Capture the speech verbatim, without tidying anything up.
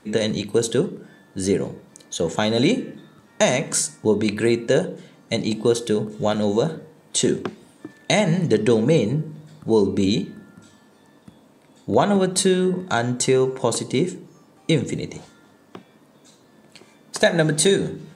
greater and equals to zero. So finally, x will be greater and equals to one over two. And the domain will be one over two until positive infinity. Step number two.